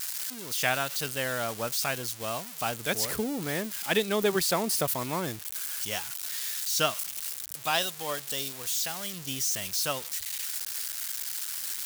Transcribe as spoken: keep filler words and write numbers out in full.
Shout out to their uh, website as well. By the That's board. cool, man. I didn't know they were selling stuff online. Yeah. So, By the Board, they were selling these things. So,